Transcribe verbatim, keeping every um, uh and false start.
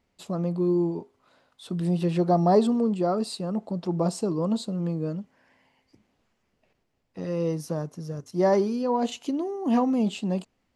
O Flamengo sub vinte vai jogar mais um Mundial esse ano contra o Barcelona, se eu não me engano. É, exato, exato. E aí eu acho que não, realmente, né?